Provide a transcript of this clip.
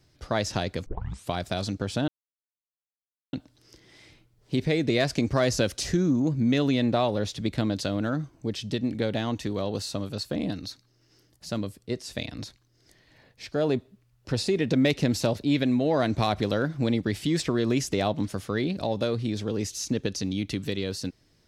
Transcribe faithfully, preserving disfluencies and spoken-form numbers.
price hike of five thousand percent. He paid the asking price of two million dollars to become its owner, which didn't go down too well with some of his fans, some of its fans. Shkreli proceeded to make himself even more unpopular when he refused to release the album for free, although he's released snippets in YouTube videos since.